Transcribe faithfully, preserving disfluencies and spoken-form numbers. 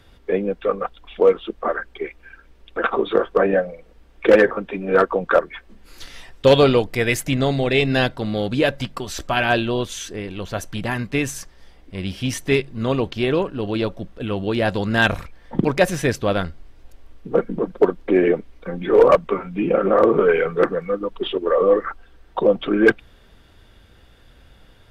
empeño, todo nuestro esfuerzo para que las cosas vayan, que haya continuidad con cambio. Todo lo que destinó Morena como viáticos para los eh, los aspirantes, eh, dijiste, no lo quiero, lo voy a lo voy a donar. ¿Por qué haces esto, Adán? Bueno, porque yo aprendí al lado de Andrés Manuel López Obrador construir